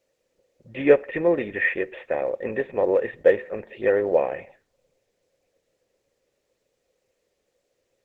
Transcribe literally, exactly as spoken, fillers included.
The optimal leadership style in this model is based on theory Y.